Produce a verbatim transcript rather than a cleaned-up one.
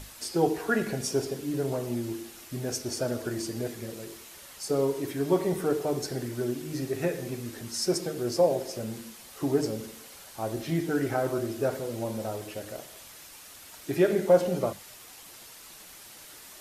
still pretty consistent even when you, you miss the center pretty significantly. So if you're looking for a club that's going to be really easy to hit and give you consistent results, and who isn't, uh, the G thirty Hybrid is definitely one that I would check out. If you have any questions about it,